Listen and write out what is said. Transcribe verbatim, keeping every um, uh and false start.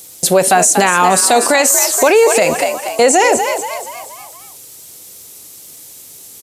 is with us now. So Chris, what do you think? Is it?